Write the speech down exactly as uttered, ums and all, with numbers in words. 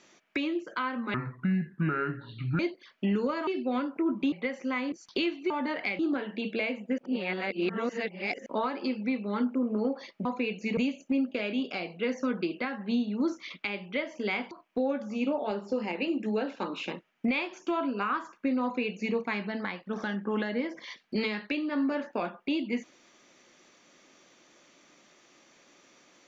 pins are multiplexed with lower. We want to address lines. If we order any multiplex this address, or if we want to know of eighty this pin carry address or data, we use address latch. Port zero also having dual function. Next or last pin of eight zero five one microcontroller is uh, pin number forty. This